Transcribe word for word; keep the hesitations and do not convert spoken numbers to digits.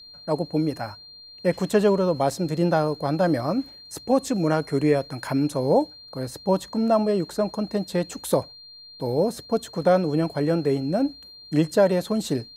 라고 봅니다. 예, 구체적으로 말씀드린다고 한다면 스포츠 문화 교류의 어떤 감소, 스포츠 꿈나무의 육성 콘텐츠의 축소, 또 스포츠 구단 운영 관련돼 있는 일자리의 손실,